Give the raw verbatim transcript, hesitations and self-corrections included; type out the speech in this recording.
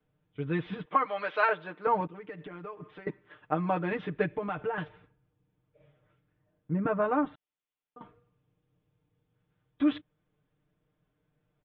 Je veux dire, si ce n'est pas un bon message, dites-le, on va trouver quelqu'un d'autre. Tu sais. À un moment donné, c'est peut-être pas ma place. Mais ma valeur, c'est ça. Tout ce